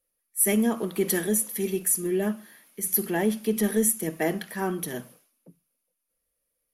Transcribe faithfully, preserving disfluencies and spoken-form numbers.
Sänger und Gitarrist Felix Müller ist zugleich Gitarrist der Band Kante.